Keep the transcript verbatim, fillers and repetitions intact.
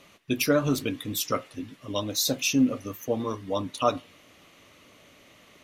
The trail has been constructed along a section of the former Wonthaggi.